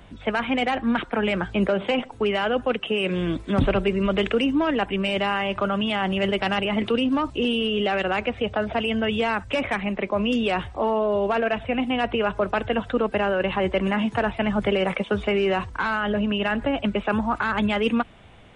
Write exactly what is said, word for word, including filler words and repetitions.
se va a generar más problemas. Entonces, cuidado, porque mmm, nosotros vivimos del turismo, la primera economía a nivel de Canarias es el turismo, y la verdad que si están saliendo ya quejas, entre comillas, o valoraciones negativas por parte de los turoperadores a determinadas instalaciones hoteleras que son cedidas a los inmigrantes, empezamos a añadir más